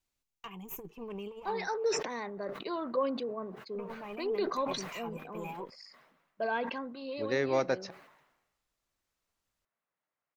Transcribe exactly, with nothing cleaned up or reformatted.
อ่านหนังสือพิมพ์วันนี้หรือยัง I understand that you're going to want to bring the cops on on this, but I can't be here with you.